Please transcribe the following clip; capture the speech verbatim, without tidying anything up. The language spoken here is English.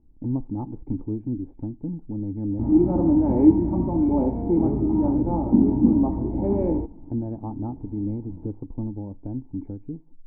And must not this conclusion be strengthened when they hear ministers? 우리나라 맨날 엘지, 삼성, 뭐 에스케이만 듣는 게 아니라 요즘은 막 해외. And that it ought not to be made a disciplinable offense in churches?